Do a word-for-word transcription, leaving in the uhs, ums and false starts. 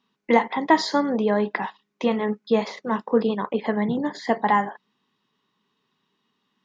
Las plantas son dioicas, tienen pies masculinos y femeninos separados.